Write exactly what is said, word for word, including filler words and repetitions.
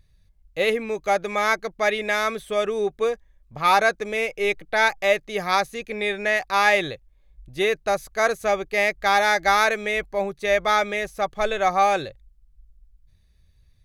एहि मुकदमाक परिणामस्वरूप भारतमे एक टा ऐतिहासिक निर्णय आयल, जे तस्करसबकेँ कारागारमे पहुँचयबामे सफल रहल।